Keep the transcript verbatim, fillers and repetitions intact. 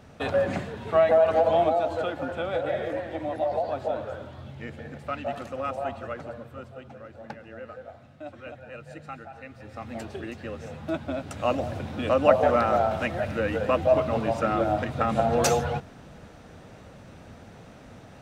Frank, what a performance. That's two from two out here. You might like this place, eh? Yeah, it's funny because the last feature race was my first feature race winning out here ever. So out of six hundred attempts or something, it's ridiculous. I'd like to, yeah. I'd like to uh, thank the club for putting on this uh, Pete Palmer Memorial.